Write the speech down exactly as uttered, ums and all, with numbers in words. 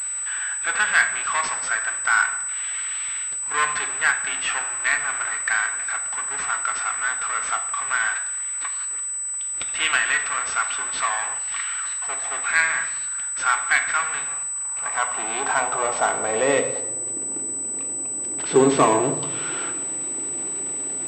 และถ้าหากมีข้อสงสัยต่างๆรวมถึงอยากติชมแนะนำรายการนะครับคุณผู้ฟังก็สามารถโทรศัพท์เข้ามาที่หมายเลขโทรศัพท์ศูนย์ สอง หก หก ห้า สาม แปด เก้า หนึ่งนะครับหรือทางโทรศัพท์หมายเลขศูนย์ สอง